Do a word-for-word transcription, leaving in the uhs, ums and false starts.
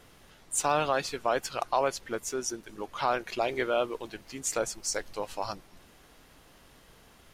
Zahlreiche weitere Arbeitsplätze sind im lokalen Kleingewerbe und im Dienstleistungssektor vorhanden.